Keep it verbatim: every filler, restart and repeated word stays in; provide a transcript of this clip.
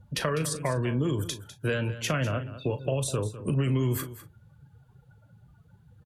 tariffs are removed, then China will also remove